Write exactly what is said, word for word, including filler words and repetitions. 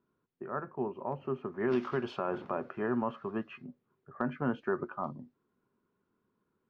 The article was also severely criticized by Pierre Moscovici, the French Minister of Economy.